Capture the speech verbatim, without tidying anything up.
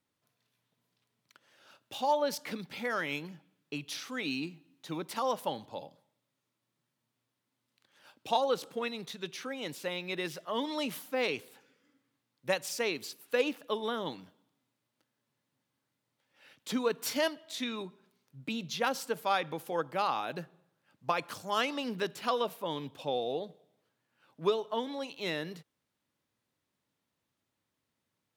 Paul is comparing a tree to a telephone pole. Paul is pointing to the tree and saying it is only faith that saves, faith alone. To attempt to be justified before God by climbing the telephone pole will only end